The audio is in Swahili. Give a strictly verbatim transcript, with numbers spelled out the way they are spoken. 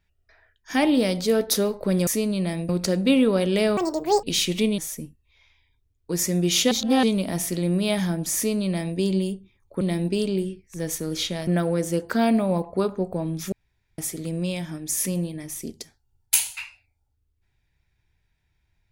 Hali ya joto kwenye kusini na utabiri wa leo ishirini. Usimbishaji ni asilimia hamsini na mbili kuna mbili za Celsius. Na uwezekano wa kuwepo kwa mvua asilimia hamsini na sita.